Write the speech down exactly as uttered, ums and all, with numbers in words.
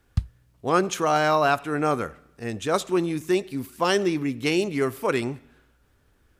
One trial after another, and just when you think you've finally regained your footing,